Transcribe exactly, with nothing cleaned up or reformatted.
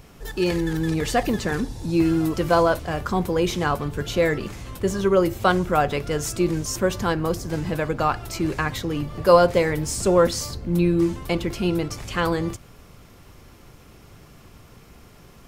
In your second term, you develop a compilation album for charity. This is a really fun project as students, first time most of them have ever got to actually go out there and source new entertainment talent.